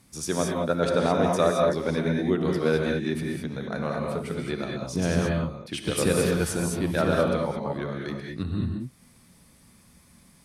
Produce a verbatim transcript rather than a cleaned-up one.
Das ist jemand, wenn euch der Name nicht sagt, also wenn ihr den googelt, also werdet ihr definitiv in dem einen oder anderen Film schon gesehen haben. Das ja, ist ja, ja. Spezielle Fresse auf jeden Fall. Ja, der läuft auch immer wieder im Weg. Mhm.